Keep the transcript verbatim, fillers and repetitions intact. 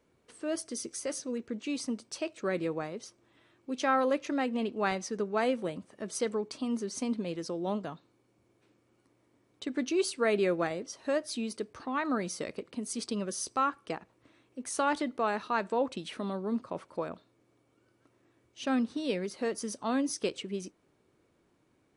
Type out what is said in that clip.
First to successfully produce and detect radio waves, which are electromagnetic waves with a wavelength of several tens of centimetres or longer. To produce radio waves, Hertz used a primary circuit consisting of a spark gap excited by a high voltage from a Ruhmkorff coil. Shown here is Hertz's own sketch of his